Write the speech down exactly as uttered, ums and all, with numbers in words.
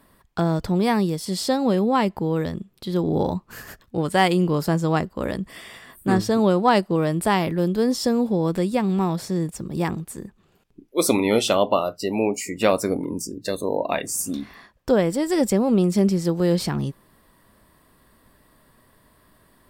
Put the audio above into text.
呃，同样也是身为外国人，就是我我在英国算是外国人，那身为外国人在伦敦生活的样貌是怎么样子？为什么你会想要把节目取叫这个名字叫做 I C？ 对，就是这个节目名称其实我有想一